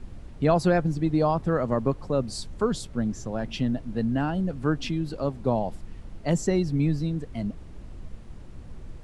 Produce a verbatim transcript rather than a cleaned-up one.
He also happens to be the author of our book club's first spring selection, The Nine Virtues of Golf, Essays, Musings, and